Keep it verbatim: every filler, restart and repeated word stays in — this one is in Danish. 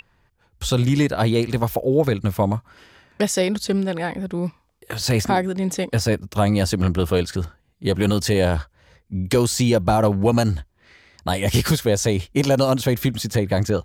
på så lille et areal. Det var for overvældende for mig. Hvad sagde du til dem dengang, da du jeg sagde sådan, pakkede dine ting? Jeg sagde, drenge, jeg er simpelthen blevet forelsket. Jeg bliver nødt til at go see about a woman. Nej, jeg kan ikke huske, hvad jeg sagde. Et eller andet åndssvagt filmcitat garanteret.